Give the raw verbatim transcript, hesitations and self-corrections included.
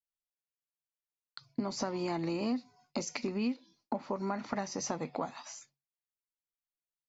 No sabía leer, escribir o formar frases adecuadas.